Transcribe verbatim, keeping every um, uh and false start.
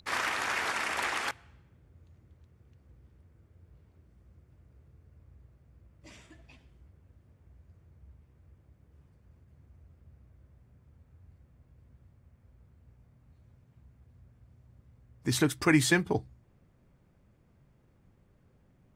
This looks pretty simple.